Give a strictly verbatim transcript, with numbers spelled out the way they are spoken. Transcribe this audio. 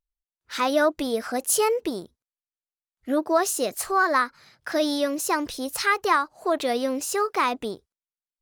还有笔和铅笔。如果写错了，可以用橡皮擦掉或者用修改笔。